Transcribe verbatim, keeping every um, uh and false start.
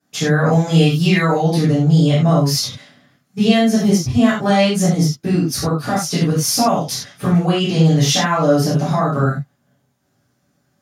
Sure, only a year older than me at most. The ends of his pant legs and his boots were crusted with salt from wading in the shallows of the harbor.